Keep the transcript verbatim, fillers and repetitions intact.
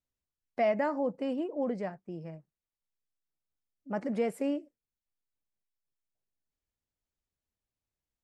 पैदा होते ही उड़ जाती है, मतलब जैसे ही